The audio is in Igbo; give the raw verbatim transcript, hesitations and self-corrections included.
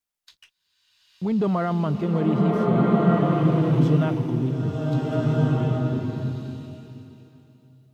Windo mara mma nke nwere ihe ifuru guzo n'akụkụ windo.